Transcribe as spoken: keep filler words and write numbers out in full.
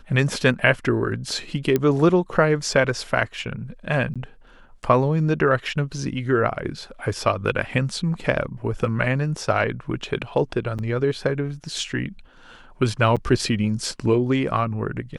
An instant afterwards, he gave a little cry of satisfaction, and, following the direction of his eager eyes, I saw that a hansom cab with a man inside, which had halted on the other side of the street, was now proceeding slowly onward again.